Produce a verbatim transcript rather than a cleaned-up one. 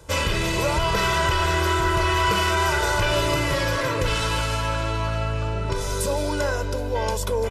Don't let the walls go